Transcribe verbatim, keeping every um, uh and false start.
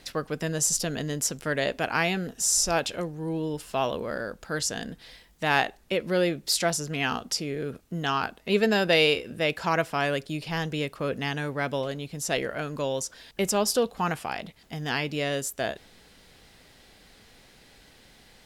to work within the system and then subvert it. But I am such a rule follower person that it really stresses me out to not, even though they, they codify, like you can be a quote nano rebel and you can set your own goals, it's all still quantified. And the idea is that